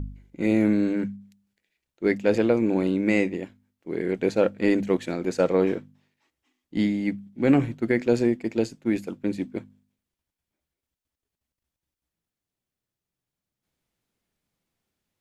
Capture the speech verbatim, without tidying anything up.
Em, Tuve clase a las nueve y media. Tuve desa- eh, introducción al desarrollo. Y bueno, ¿y tú qué clase, qué clase tuviste al principio?